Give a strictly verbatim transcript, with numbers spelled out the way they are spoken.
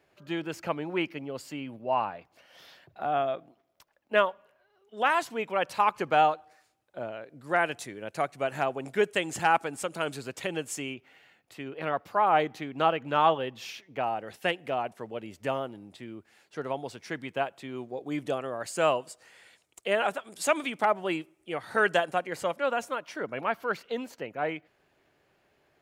do this coming week, and you'll see why. Uh, now, last week when I talked about uh, gratitude, I talked about how when good things happen, sometimes there's a tendency to, in our pride, to not acknowledge God or thank God for what he's done and to sort of almost attribute that to what we've done or ourselves. And I th- some of you probably you know heard that and thought to yourself, no, that's not true. Like my first instinct, I